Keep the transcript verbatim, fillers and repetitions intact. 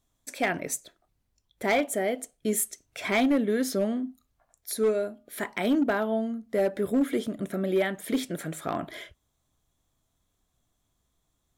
Kern ist: Teilzeit ist keine Lösung zur Vereinbarung der beruflichen und familiären Pflichten von Frauen.